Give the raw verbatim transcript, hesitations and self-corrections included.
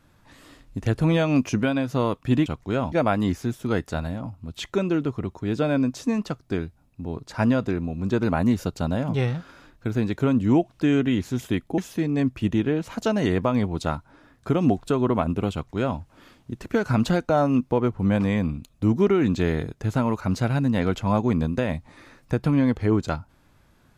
대통령 주변에서 비리가 많이 있을 수가 있잖아요. 뭐 측근들도 그렇고 예전에는 친인척들, 뭐 자녀들, 뭐 문제들 많이 있었잖아요. 예. 그래서 이제 그런 유혹들이 있을 수 있고 할 수 있는 비리를 사전에 예방해 보자. 그런 목적으로 만들어졌고요. 이 특별감찰관법에 보면은 누구를 이제 대상으로 감찰하느냐 이걸 정하고 있는데 대통령의 배우자,